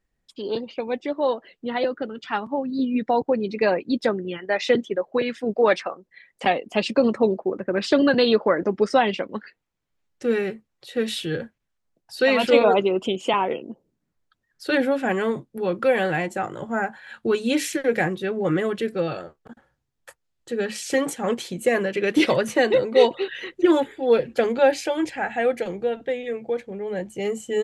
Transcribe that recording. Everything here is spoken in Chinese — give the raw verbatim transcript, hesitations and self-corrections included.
什么之后，你还有可能产后抑郁，包括你这个一整年的身体的恢复过程，才才是更痛苦的。可能生的那一会儿都不算什么。对，确实。所以说这个我觉得挺吓人的。所以说，反正我个人来讲的话，我一是感觉我没有这个这个身强体健的这个条件，能够应付整个生产还有整个备孕过程中的艰辛。